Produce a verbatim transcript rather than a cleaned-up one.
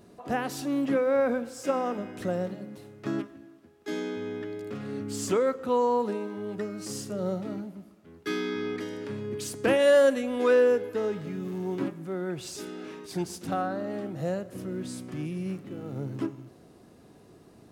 Passengers on a planet circling the sun, expanding with the universe since time had first begun.